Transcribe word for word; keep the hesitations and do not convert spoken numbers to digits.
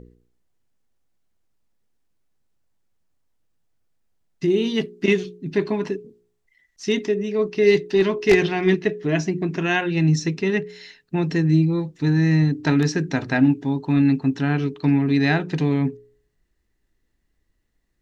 Sí, espero, pues, como te- sí, te digo que espero que realmente puedas encontrar a alguien y sé que, como te digo, puede tal vez se tardar un poco en encontrar como lo ideal, pero